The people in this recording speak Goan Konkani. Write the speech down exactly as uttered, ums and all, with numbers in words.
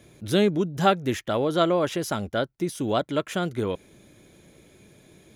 जंय बुध्दाक दिश्टावो जालो अशें सांगतात ती सुवात लक्षांत घेवप.